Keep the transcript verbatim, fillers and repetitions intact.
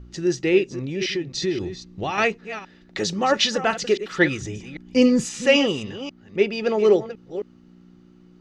to this date, and you should too. Why? Because March is about to get crazy, insane, maybe even a little